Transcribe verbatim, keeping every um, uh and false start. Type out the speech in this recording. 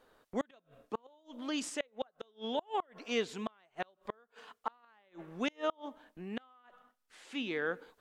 We're to boldly say what? The Lord is my helper. I will not fear.